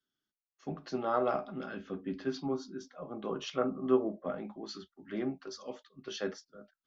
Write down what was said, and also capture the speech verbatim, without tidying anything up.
Funktionaler Analphabetismus ist auch in Deutschland und Europa ein großes Problem, das oft unterschätzt wird.